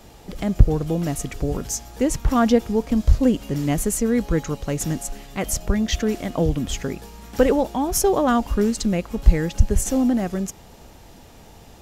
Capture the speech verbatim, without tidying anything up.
and portable message boards. This project will complete the necessary bridge replacements at Spring Street and Oldham Street, but it will also allow crews to make repairs to the Silliman Evans